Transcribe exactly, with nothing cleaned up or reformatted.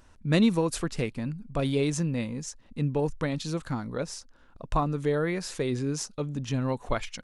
Many votes were taken, by yeas and nays, in both branches of Congress, upon the various phases of the general question.